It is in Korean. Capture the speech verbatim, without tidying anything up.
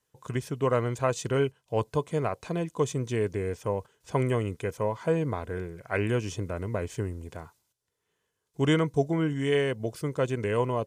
그리스도라는 사실을 어떻게 나타낼 것인지에 대해서 성령님께서 할 말을 알려주신다는 말씀입니다. 우리는 복음을 위해 목숨까지 내어놓았던